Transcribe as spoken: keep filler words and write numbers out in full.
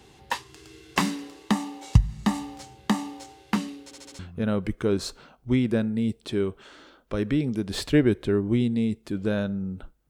You know, because we then need to, by being the distributor, we need to then